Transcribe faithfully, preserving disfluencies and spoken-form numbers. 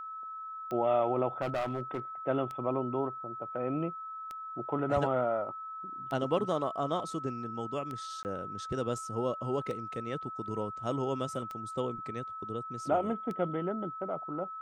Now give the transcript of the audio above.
و- ولو خدها ممكن تتكلم في بالون دور، فانت فاهمني. وكل ده احنا ما انا برضه انا انا اقصد ان الموضوع مش مش كده بس، هو هو كامكانيات وقدرات، هل هو مثلا في مستوى امكانيات وقدرات ميسي لا، ولا لا؟ ميسي كان بيلم الفرقه كلها.